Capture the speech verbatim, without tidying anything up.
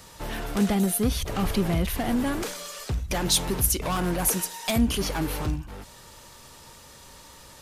Und deine Sicht auf die Welt verändern? Dann spitz die Ohren und lass uns endlich anfangen.